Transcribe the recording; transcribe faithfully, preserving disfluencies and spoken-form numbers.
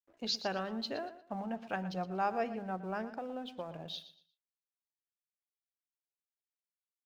És taronja amb una franja blava i una blanca en les vores.